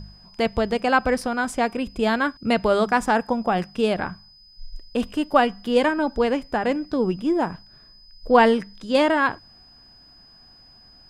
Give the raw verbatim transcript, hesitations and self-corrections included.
después de que la persona sea cristiana, me puedo casar con cualquiera. Es que cualquiera no puede estar en tu vida. Cualquiera